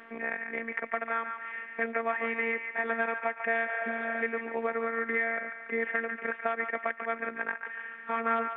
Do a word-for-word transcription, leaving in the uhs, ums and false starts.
நியமிக்கப்படலாம் என்ற வகையிலே பலதரப்பட்ட ஒவ்வொருவருடைய பெயர்களும் பிரஸ்தாபிக்கப்பட்டு வந்திருந்தன. ஆனால்